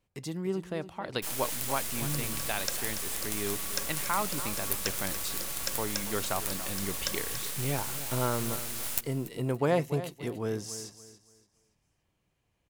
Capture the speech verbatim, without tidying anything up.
it didn't really play a part. Like, what what do you think that experience is for you, and how do you think that is different for you yourself and, and your peers? Yeah, um, in in a way, I think it was